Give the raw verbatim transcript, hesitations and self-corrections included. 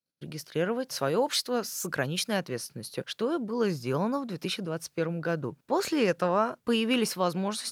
регистрировать свое общество с ограниченной ответственностью, что и было сделано в две тысячи двадцать первом году. После этого появились возможности